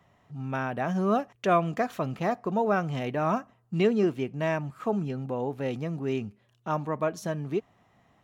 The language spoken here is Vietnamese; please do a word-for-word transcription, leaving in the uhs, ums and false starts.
mà đã hứa trong các phần khác của mối quan hệ đó nếu như Việt Nam không nhượng bộ về nhân quyền, ông Robertson viết.